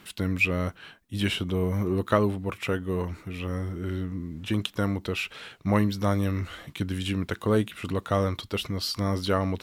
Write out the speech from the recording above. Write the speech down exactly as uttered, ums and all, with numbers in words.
w tym, że idzie się do lokalu wyborczego, że y, dzięki temu też moim zdaniem, kiedy widzimy te kolejki przed lokalem, to też nas, na nas działa